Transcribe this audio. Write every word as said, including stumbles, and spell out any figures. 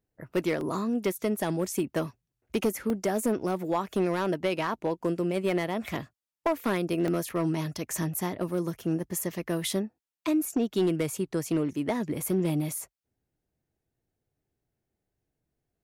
with your long-distance amorcito. Because who doesn't love walking around the Big Apple con tu media naranja? Or finding the most romantic sunset overlooking the Pacific Ocean? And sneaking in besitos inolvidables in Venice.